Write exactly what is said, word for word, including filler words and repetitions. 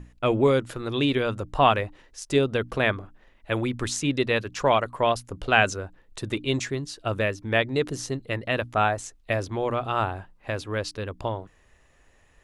A word from the leader of the party stilled their clamor, and we proceeded at a trot across the plaza to the entrance of as magnificent an edifice as mortal eye has rested upon.